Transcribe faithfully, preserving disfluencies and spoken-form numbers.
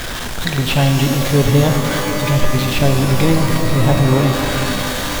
Quickly change it, you could here. You don't have to change it again if you're happy with it.